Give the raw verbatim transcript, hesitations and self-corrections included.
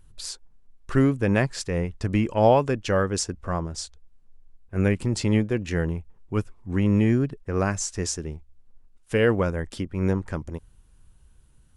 proved the next day to be all that Jarvis had promised, and they continued their journey with renewed elasticity, fair weather keeping them company.